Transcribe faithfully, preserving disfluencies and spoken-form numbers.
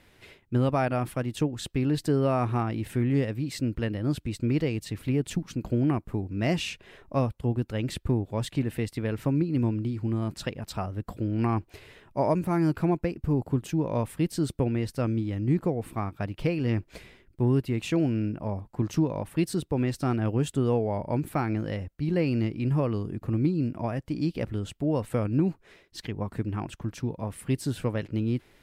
Medarbejdere fra de to spillesteder har ifølge avisen blandt andet spist middag til flere tusind kroner på MASH og drukket drinks på Roskilde Festival for minimum ni hundrede og treogtredive kroner. Og omfanget kommer bag på kultur- og fritidsborgmester Mia Nygaard fra Radikale. Både direktionen og kultur- og fritidsborgmesteren er rystet over omfanget af bilagene, indholdet, økonomien og at det ikke er blevet sporet før nu, skriver Københavns Kultur- og Fritidsforvaltning i.